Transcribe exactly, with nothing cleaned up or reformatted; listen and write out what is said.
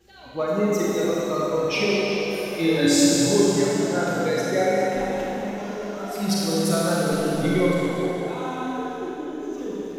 Угодите Короче, и сегодня у нас в гостях Российского национального региона